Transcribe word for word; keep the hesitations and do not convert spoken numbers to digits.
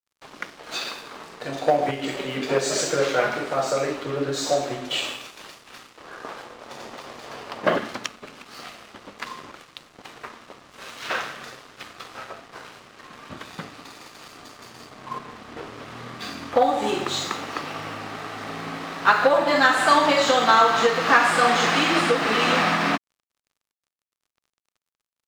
Tem um convite aqui, peço à secretária que faça a leitura desse convite. Convite. A Coordenação Regional de Educação de Pires do Rio